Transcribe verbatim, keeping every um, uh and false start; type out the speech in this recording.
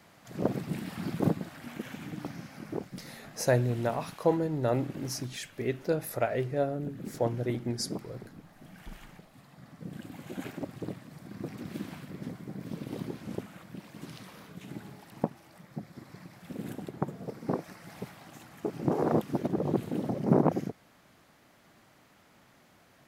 Seine Nachkommen nannten sich später Freiherren von Regensburg.